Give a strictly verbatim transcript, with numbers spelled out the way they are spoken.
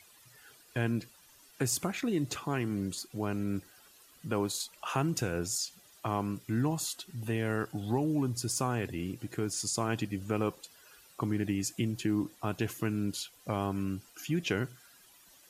And especially in times when those hunters um, lost their role in society because society developed communities into a different um, future,